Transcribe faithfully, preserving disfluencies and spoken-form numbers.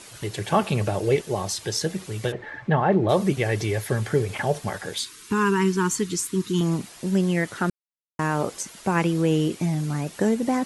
athletes are talking about weight loss specifically. But no, I love the idea for improving health markers. Bob, I was also just thinking when you're commenting about body weight and like go to the bathroom